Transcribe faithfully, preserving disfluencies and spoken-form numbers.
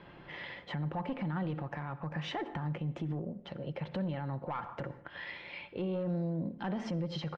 C'erano pochi canali e poca, poca scelta anche in tivù, cioè i cartoni erano quattro. E adesso invece c'è